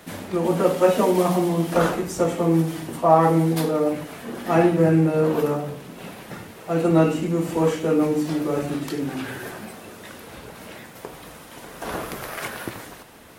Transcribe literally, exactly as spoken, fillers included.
eine Unterbrechung machen und vielleicht gibt es da schon Fragen oder Einwände oder alternative Vorstellungen zu den gleichen Themen.